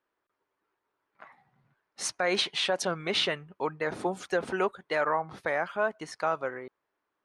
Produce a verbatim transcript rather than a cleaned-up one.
Space Shuttle Mission und der fünfte Flug der Raumfähre Discovery.